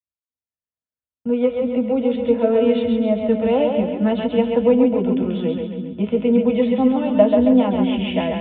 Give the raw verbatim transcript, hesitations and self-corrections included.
Но если ты будешь, ты говоришь мне все про этих, значит я с тобой не буду дружить. Если ты не будешь со мной, даже меня защищать.